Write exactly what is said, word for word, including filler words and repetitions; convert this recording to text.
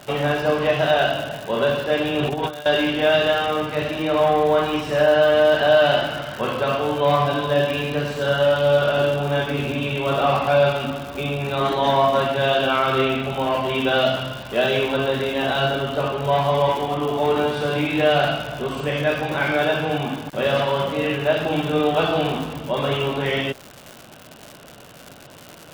منها زوجها وبث منهما رجالا كثيرا ونساء واتقوا الله الذي تساءلون به والأرحام إن الله كان عليكم رقيبا يا أيها الذين آمنوا اتقوا الله وقولوا قولا سديدا يصلح لكم أعمالكم ويغفر لكم ذنوبكم ومن يطع